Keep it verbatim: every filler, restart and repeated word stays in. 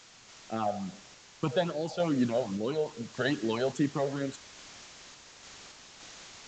Um, but then also, you know, loyal, great loyalty programs.